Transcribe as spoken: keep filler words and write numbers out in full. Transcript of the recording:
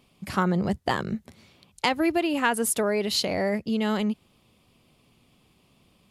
common with them. Everybody has a story to share, you know, and